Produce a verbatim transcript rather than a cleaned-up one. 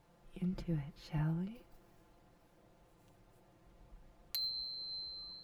into it, shall we?